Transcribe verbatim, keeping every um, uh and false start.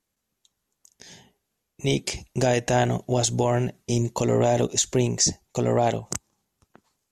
Nick Gaetano was born in Colorado Springs, Colorado.